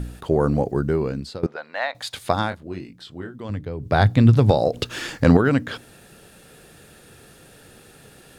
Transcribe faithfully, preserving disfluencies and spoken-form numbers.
core in what we're doing. So the next five weeks, we're going to go back into the vault, and we're going to